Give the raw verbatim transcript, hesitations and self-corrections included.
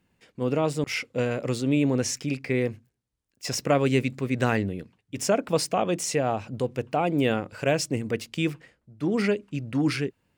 Ми одразу ж е, розуміємо, наскільки ця справа є відповідальною. І церква ставиться до питання хресних батьків дуже і дуже